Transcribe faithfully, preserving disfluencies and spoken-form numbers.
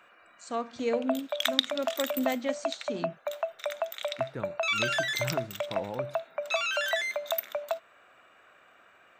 Só que eu não tive a oportunidade de assistir. Então, nesse caso, Fallout,